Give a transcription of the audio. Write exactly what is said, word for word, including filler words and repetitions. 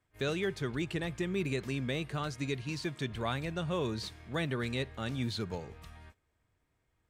Failure to reconnect immediately may cause the adhesive to dry in the hose, rendering it unusable.